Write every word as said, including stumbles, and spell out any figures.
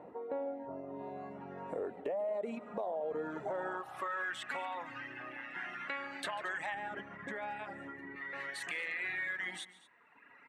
Her daddy bought her her first car, taught her how to drive, scared her